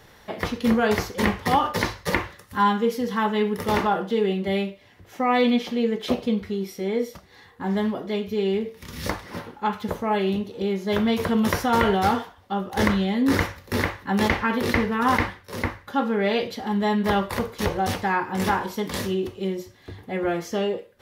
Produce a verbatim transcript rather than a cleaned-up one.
chicken roast in a pot, and this is how they would go about doing. They fry initially the chicken pieces, and then what they do after frying is they make a masala of onions and then add it to that, cover it, and then they'll cook it like that, and that essentially is a roast. So